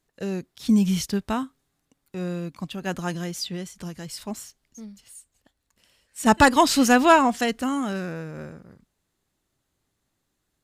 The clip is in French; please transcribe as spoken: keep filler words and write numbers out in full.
euh, qui n'existe pas. Euh, quand tu regardes Drag Race U S et Drag Race France, mmh. ça n'a pas grand-chose à voir en fait. Hein, euh...